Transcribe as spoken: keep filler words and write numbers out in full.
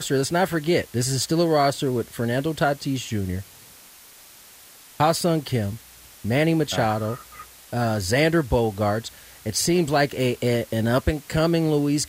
Let's not forget, this is still a roster with Fernando Tatis Junior, Ha-Seong Kim, Manny Machado, uh, Xander Bogaerts. It seems like a, a an up-and-coming Luis